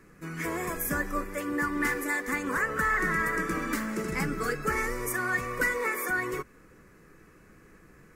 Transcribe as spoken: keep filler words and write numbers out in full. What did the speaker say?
Hết rồi cuộc tình nồng nàn trở thành hoang mang. Em vội quên rồi, quên hết rồi nhưng